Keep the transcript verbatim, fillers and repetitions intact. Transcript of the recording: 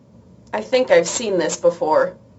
I think I've seen this before.